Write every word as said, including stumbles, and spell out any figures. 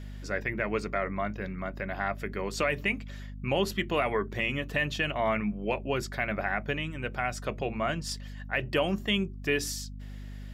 I think that was about a month and month and a half ago. So I think most people that were paying attention on what was kind of happening in the past couple months, I don't think this